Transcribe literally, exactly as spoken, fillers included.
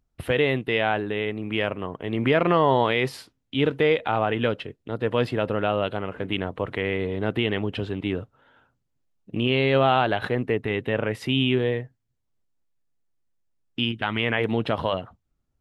diferente al de en invierno. En invierno es irte a Bariloche. No te puedes ir a otro lado de acá en Argentina porque no tiene mucho sentido. Nieva, la gente te, te recibe y también hay mucha joda.